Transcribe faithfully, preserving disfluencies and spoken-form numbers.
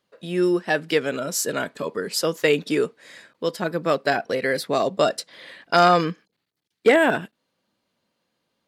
you have given us in October. So thank you. We'll talk about that later as well. But um, yeah,